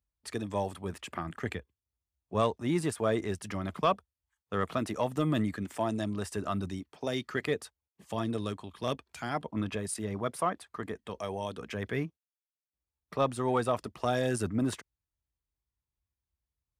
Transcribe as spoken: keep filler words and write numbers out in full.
to get involved with Japan cricket? Well, the easiest way is to join a club. There are plenty of them, and you can find them listed under the Play Cricket, Find a Local Club tab on the J C A website, cricket dot o r dot j p. Clubs are always after players, administrators,